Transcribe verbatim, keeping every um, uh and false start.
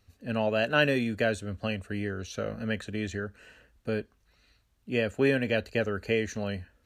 and all that. And I know you guys have been playing for years, so it makes it easier. But, yeah, if we only got together occasionally,